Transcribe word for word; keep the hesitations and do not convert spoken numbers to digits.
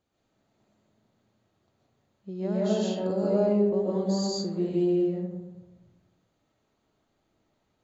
Я шагаю по Москве.